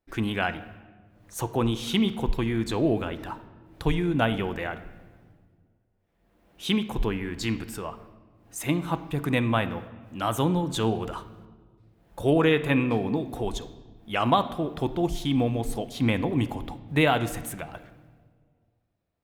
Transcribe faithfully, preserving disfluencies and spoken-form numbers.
国があり、そこに卑弥呼という女王がいたという内容である。卑弥呼という人物はせんはっぴゃくねんまえの謎の女王だ。高麗天皇の皇女大和ととひももそ姫の御事である説がある。